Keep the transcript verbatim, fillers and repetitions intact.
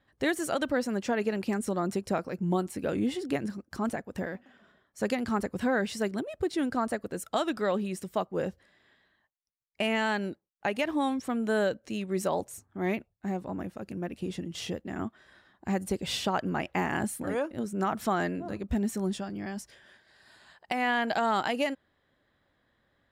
There's this other person that tried to get him canceled on TikTok like months ago. You should get in contact with her. So I get in contact with her. She's like, let me put you in contact with this other girl he used to fuck with. And I get home from the, the results, right? I have all my fucking medication and shit now. I had to take a shot in my ass. Like, really? It was not fun. Oh. Like a penicillin shot in your ass. And uh, I get...